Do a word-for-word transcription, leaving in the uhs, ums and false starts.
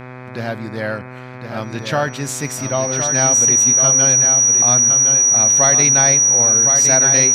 to have you there. Um, the charge is sixty dollars um, now, but if you come in now, but if on you come in, uh, Friday night or uh, Friday Saturday